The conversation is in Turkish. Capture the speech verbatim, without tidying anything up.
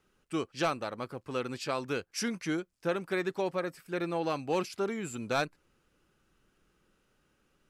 Jandarma kapılarını çaldı. Çünkü tarım kredi kooperatiflerine olan borçları yüzünden